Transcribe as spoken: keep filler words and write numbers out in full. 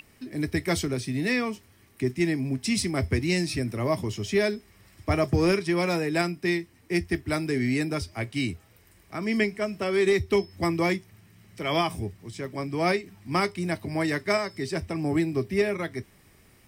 en este caso las Irineos, que tienen muchísima experiencia en trabajo social, para poder llevar adelante este plan de viviendas aquí. A mí me encanta ver esto cuando hay trabajo, o sea, cuando hay máquinas como hay acá, que ya están moviendo tierra, que